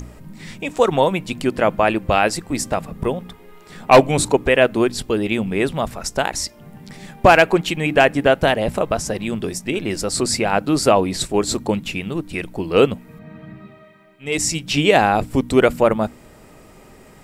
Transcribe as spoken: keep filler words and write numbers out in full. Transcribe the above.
Informou-me de que o trabalho básico estava pronto. Alguns cooperadores poderiam mesmo afastar-se. Para a continuidade da tarefa, bastariam dois deles, associados ao esforço contínuo de Herculano. Nesse dia, a futura forma